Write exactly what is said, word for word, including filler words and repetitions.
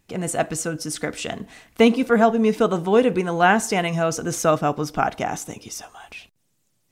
in this episode's description. Thank you for helping me fill the void of being the last standing host of the Self-Helpless podcast. Thank you so much.